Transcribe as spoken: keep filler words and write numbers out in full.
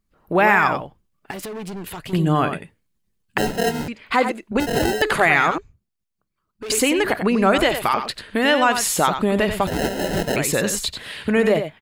Wow. wow. So we didn't fucking know. know. Have we seen The Crown? We've seen The Crown. We know they're fucked. We know their lives suck. We know they're fucking racist. We know they're